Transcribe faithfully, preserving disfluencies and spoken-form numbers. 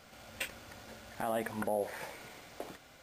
I like them both.